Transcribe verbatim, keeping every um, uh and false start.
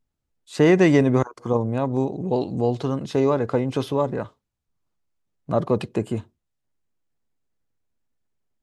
Şeye de yeni bir hayat kuralım ya. Bu Wal- Walter'ın şeyi var ya, kayınçosu var ya, narkotikteki.